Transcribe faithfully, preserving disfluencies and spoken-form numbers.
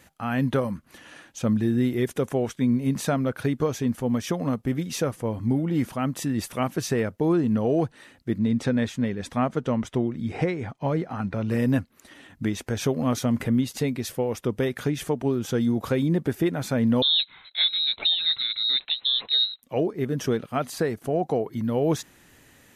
ejendom. Som led i efterforskningen indsamler Kripos informationer og beviser for mulige fremtidige straffesager både i Norge, ved den internationale straffedomstol i Haag og i andre lande. Hvis personer, som kan mistænkes for at stå bag krigsforbrydelser i Ukraine, befinder sig i Norge, og eventuel retssag foregår i Norge,